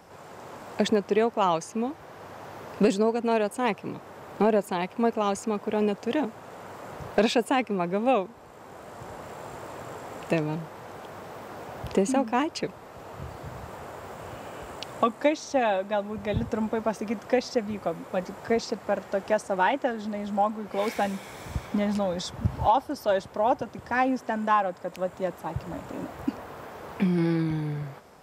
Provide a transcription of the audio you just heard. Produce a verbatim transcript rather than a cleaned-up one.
Aš neturėjau klausimo, bet žinau, kad noriu atsakymą. Noriu atsakymą į klausimą, kurio neturiu. Ir aš atsakymą gavau. Tai va. Tiesiog ačiū. O kas čia, galbūt gali trumpai pasakyti, kas čia vyko? Kas čia per tokią savaitę, žinai, žmogui klausant, nežinau, iš ofiso, iš proto, tai ką jūs ten darot, kad va tie atsakymai ateina? Mm.